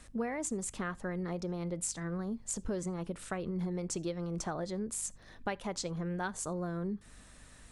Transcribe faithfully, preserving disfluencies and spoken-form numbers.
"Where is Miss Catherine?" I demanded sternly, supposing I could frighten him into giving intelligence, by catching him thus alone.